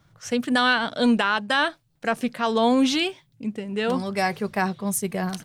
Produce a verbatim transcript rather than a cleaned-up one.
sempre dar uma andada pra ficar longe, entendeu? Um lugar que o carro consiga